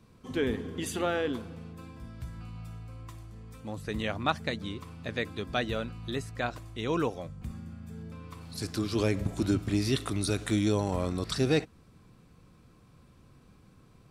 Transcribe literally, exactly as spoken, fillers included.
Monseigneur Marcaillé, évêque de Bayonne, l'Escar et Oloron. C'est toujours avec beaucoup de plaisir que nous accueillons notre évêque.